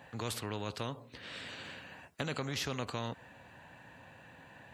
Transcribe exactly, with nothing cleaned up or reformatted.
Gasztrorovata. Ennek a műsornak a